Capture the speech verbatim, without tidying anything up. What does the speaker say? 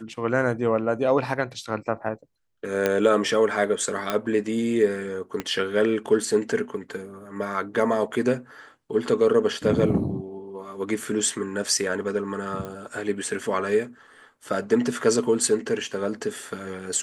الشغلانة دي، ولا دي أول حاجة أنت اشتغلتها في حياتك؟ آه لا، مش أول حاجة بصراحة. قبل دي آه كنت شغال كول سنتر، كنت مع الجامعة وكده. قلت أجرب أشتغل و- وأجيب فلوس من نفسي، يعني بدل ما أنا أهلي بيصرفوا عليا. فقدمت في كذا كول سنتر، اشتغلت في